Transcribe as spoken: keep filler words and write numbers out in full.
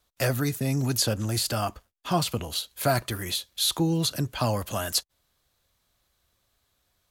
everything would suddenly stop. Hospitals, factories, schools, and power plants.